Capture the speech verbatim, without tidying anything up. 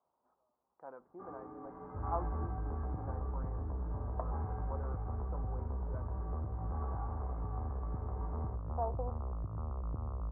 kind of humanizing. Like, how do you humanize brands? What are some ways to actually do that? So I think